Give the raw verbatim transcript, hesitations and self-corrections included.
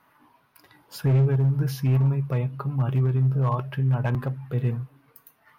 செறிவறிந்து சீர்மை பயக்கும் அறிவறிந்து ஆற்றின் அடங்கப் பெறின்